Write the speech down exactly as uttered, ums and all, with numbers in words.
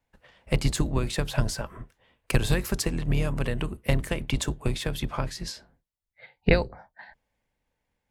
at de to workshops hang sammen. Kan du så ikke fortælle lidt mere om, hvordan du angreb de to workshops i praksis? Jo,